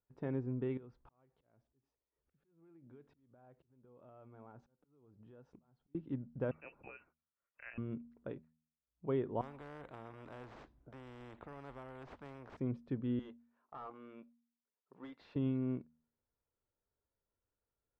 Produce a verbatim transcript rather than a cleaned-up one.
Tennis and Bagels podcast. It's it feels really good to be back, even though uh, my last episode was just last week. It definitely um, like wait longer um, as the coronavirus thing seems to be um, reaching